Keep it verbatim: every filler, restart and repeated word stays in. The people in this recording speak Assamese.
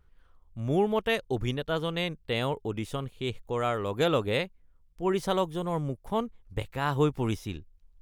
মোৰ মতে অভিনেতাজনে তেওঁৰ অডিশ্যন শেষ কৰাৰ লগে লগে পৰিচালকজনৰ মুখখন বেঁকা হৈ পৰিছিল।